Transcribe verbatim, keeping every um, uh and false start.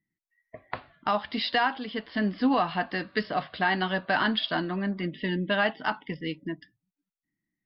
Auch die staatliche Zensur hatte bis auf kleinere Beanstandungen den Film bereits abgesegnet.